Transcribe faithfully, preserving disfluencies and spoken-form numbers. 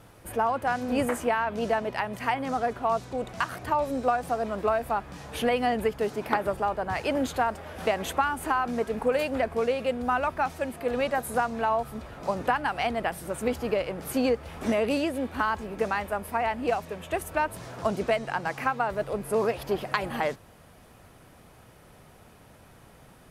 Lautern dieses Jahr wieder mit einem Teilnehmerrekord. Gut achttausend Läuferinnen und Läufer schlängeln sich durch die Kaiserslauterner Innenstadt, werden Spaß haben mit dem Kollegen, der Kollegin, mal locker fünf Kilometer zusammenlaufen und dann am Ende, das ist das Wichtige, im Ziel eine Riesenparty gemeinsam feiern hier auf dem Stiftsplatz und die Band Undercover wird uns so richtig einhalten.